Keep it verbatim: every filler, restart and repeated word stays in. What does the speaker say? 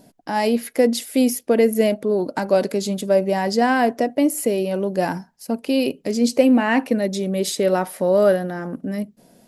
Aí fica difícil, por exemplo, agora que a gente vai viajar, eu até pensei em alugar. Só que a gente tem máquina de mexer lá fora, na, né?